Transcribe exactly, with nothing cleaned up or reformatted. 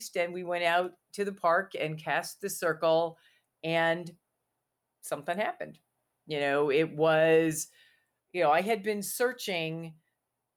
and we went out to the park and cast the circle, and something happened. You know, it was, you know, I had been searching